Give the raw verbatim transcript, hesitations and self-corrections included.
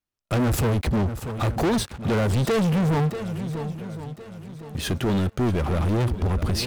anaphoriquement, à cause de la vitesse du vent. Il se tourne un peu vers l'arrière pour apprécier